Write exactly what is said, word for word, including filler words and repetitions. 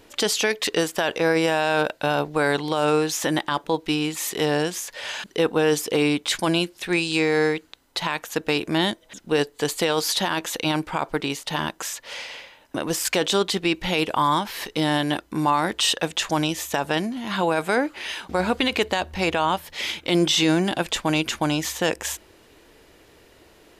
district is that area uh, where Lowe's and Applebee's is. It was a twenty-three year tax abatement with the sales tax and properties tax. It was scheduled to be paid off in March of twenty-seven. However, we're hoping to get that paid off in June of twenty twenty-six.